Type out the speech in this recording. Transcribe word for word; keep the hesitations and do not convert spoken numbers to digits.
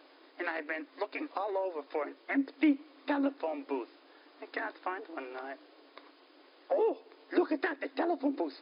and I've been looking all over for an empty telephone booth. I can't find one. I... Oh, look at that, the telephone booth.